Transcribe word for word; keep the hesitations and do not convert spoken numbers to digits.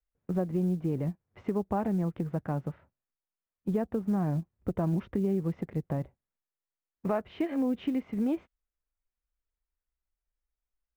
За две недели. Всего пара мелких заказов. Я-то знаю, потому что я его секретарь. Вообще мы учились вместе.